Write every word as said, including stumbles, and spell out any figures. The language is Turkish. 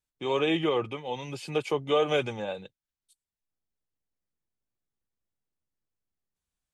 Bir orayı gördüm. Onun dışında çok görmedim yani.